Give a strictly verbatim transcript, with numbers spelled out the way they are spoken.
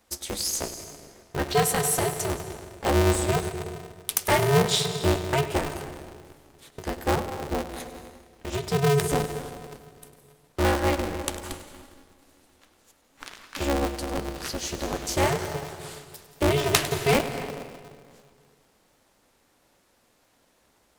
Ma pièce à sept, elle mesure un inch et un quart. D'accord? Donc, j'utilise la règle. Je retourne sur je suis droitière et je vais couper